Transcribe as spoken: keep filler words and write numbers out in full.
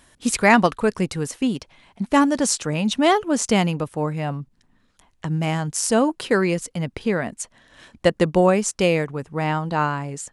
He scrambled quickly to his feet and found that a strange man was standing before him. A man so curious in appearance that the boy stared with round eyes.